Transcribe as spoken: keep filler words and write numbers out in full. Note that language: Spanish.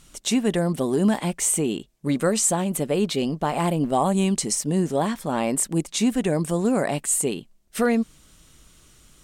Juvederm Voluma X C. Reverse signs of aging by adding volume to smooth laugh lines with Juvederm Volure X C. For